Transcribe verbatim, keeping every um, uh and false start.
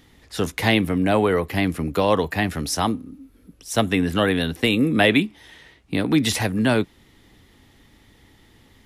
sort of came from nowhere or came from God or came from some something that's not even a thing, maybe. You know, we just have no